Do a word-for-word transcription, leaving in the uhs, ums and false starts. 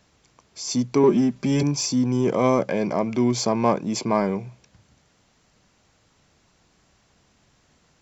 Sitoh Yih Pin Xi Ni Er and Abdul Samad Ismail